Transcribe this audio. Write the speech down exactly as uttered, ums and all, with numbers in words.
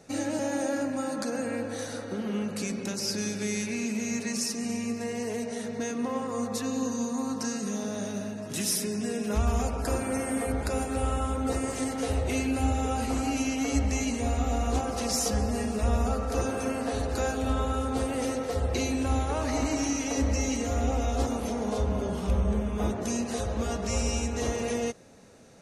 मगर उनकी तस्वीर सीने में मौजूद है, जिसने लाकर कलाम इलाही दिया, जिसने लाकर कलाम इलाही दिया, वो मोहम्मद मदीने